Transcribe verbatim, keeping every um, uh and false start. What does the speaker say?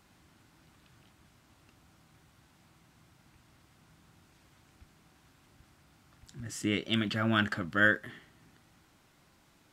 Let's see an image I want to convert.